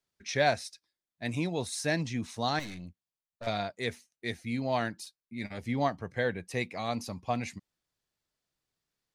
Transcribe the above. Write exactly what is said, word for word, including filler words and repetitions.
chest, and he will send you flying uh, if if you aren't you know if you aren't prepared to take on some punishment.